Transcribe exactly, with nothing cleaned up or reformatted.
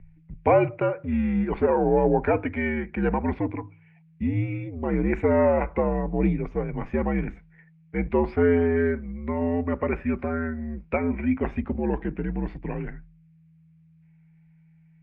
palta y, o sea, o aguacate que, que llamamos nosotros, y mayonesa hasta morir, o sea, demasiada mayonesa. Entonces no me ha parecido tan, tan rico así como los que tenemos nosotros allá.